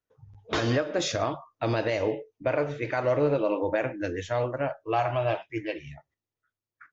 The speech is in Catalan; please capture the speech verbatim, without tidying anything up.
En lloc d'això, Amadeu va ratificar l'ordre del govern de dissoldre l'Arma d'Artilleria.